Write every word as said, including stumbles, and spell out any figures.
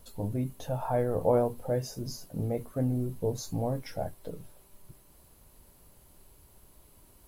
This will lead to higher oil prices and make renewables more attractive.